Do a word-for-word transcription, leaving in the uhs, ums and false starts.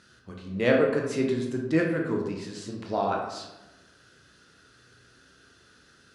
but he never considers the difficulties this implies.